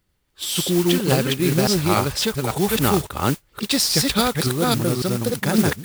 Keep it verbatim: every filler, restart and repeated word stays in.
سکوٗلٕچ لایبریری منٛز حالت چھےٚ خوفناک، یہِ چھےٚ سٮ۪ٹھاہ غٲر منظم تہٕ گنٛدٕ۔